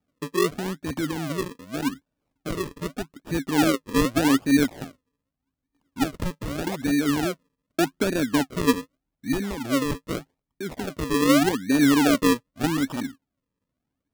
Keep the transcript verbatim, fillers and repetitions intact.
त्यसो गम्भीर जुन पर्यटक क्षेत्रमा योजना समेत छ। यस्ता पहाडी जङ्गलहरू उत्तर र दक्षिण निम्न भूगर्भस्थ यस्ता प्रतिबन्धीय वनहरूबाट भिन्न छन्।